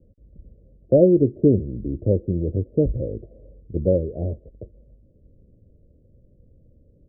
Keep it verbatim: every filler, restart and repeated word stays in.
"Why would a king be talking with a shepherd?" the boy asked.